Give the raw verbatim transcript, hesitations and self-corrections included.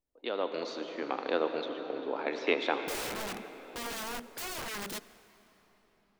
要到公司去吗？要到公司去工作，还是线上？